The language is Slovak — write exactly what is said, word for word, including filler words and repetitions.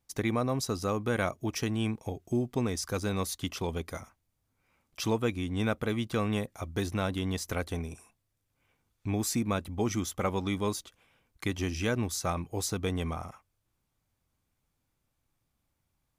Strimanom sa zaoberá učením o úplnej skazenosti človeka. Človek je nenapraviteľne a beznádejne stratený. Musí mať Božiu spravodlivosť, keďže žiadnu sám o sebe nemá.